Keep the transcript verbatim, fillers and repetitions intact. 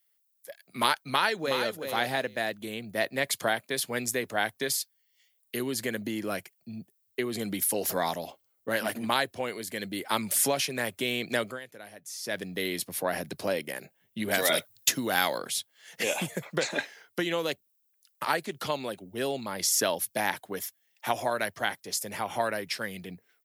my my way my of way if I had a bad game, that next practice, Wednesday practice, it was going to be like it was going to be full throttle, right? Like my point was going to be I'm flushing that game. Now, granted, I had seven days before I had to play again. You have right. like two hours. Yeah. but, but, you know, like I could come like will myself back with how hard I practiced and how hard I trained and